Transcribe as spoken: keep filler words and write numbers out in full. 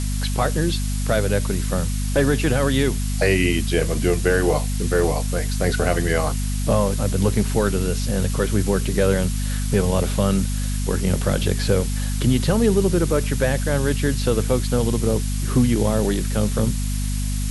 Partners, private equity firm. Hey, Richard, how are you? Hey, Jim, I'm doing very well. Doing very well, thanks. Thanks for having me on. Oh, I've been looking forward to this. And of course, we've worked together and we have a lot of fun working on projects. So can you tell me a little bit about your background, Richard, so the folks know a little bit about who you are, where you've come from?